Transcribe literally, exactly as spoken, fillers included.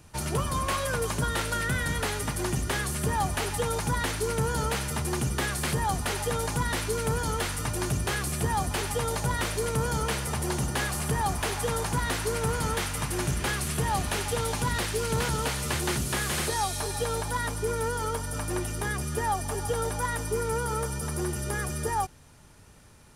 Lose myself into that groove.